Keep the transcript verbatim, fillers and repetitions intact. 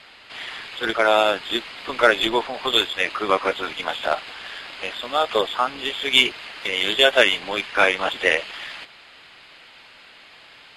それからじゅっぷんからじゅうごふんほどですね、空爆が続きました。えその後さんじ過ぎ、えよじあたりにもういっかいありまして、